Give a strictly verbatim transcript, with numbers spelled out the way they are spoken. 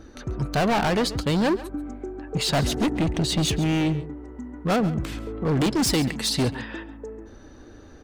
متابعة أرسطو ich sag's wirklich, das ist wie, ja, Lebenselixier.